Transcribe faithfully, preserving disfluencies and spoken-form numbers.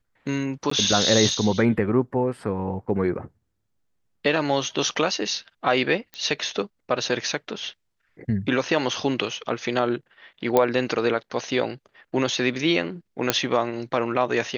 Mm, En plan, ¿erais como Pues veinte grupos o cómo iba? éramos dos clases, A y B, sexto, para ser exactos, Mm. y lo hacíamos juntos. Al final, igual dentro de la actuación, unos se dividían, unos iban para un lado y hacían